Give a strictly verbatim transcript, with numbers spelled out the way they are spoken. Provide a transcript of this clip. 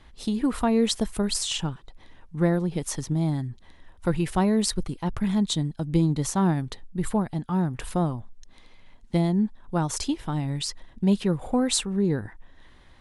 He who fires the first shot rarely hits his man, for he fires with the apprehension of being disarmed before an armed foe. Then, whilst he fires, make your horse rear.